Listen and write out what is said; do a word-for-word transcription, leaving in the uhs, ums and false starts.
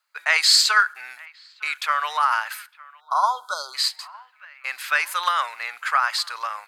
a certain eternal life, all based in faith alone, in Christ alone.